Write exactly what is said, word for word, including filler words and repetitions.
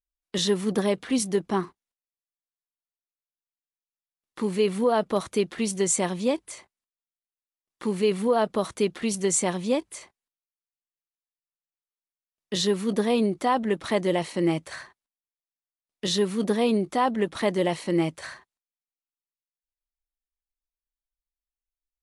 Je voudrais plus de pain. Pouvez-vous apporter plus de serviettes? Pouvez-vous apporter plus de serviettes? Je voudrais une table près de la fenêtre. Je voudrais une table près de la fenêtre.